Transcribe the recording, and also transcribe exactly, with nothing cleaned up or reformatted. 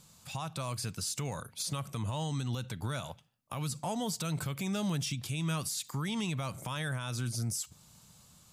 hot dogs at the store, snuck them home, and lit the grill. I was almost done cooking them when she came out screaming about fire hazards and